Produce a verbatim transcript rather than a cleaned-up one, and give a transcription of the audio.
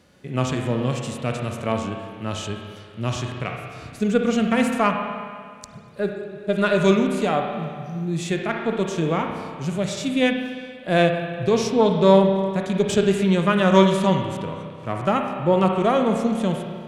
naszej wolności, stać na straży naszych, naszych praw. Z tym, że proszę Państwa, e, pewna ewolucja się tak potoczyła, że właściwie e, doszło do takiego przedefiniowania roli sądów trochę, prawda? Bo naturalną funkcją